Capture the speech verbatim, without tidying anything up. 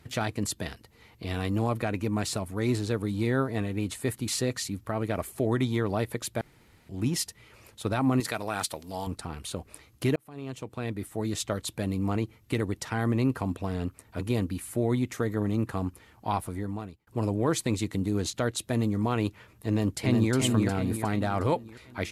much I can spend. And I know I've got to give myself raises every year, and at age fifty-six, you've probably got a forty-year life expectancy at least. So that money's got to last a long time. So get a financial plan before you start spending money. Get a retirement income plan, again, before you trigger an income off of your money. One of the worst things you can do is start spending your money, and then ten and then years ten from years, now you find out, oh, I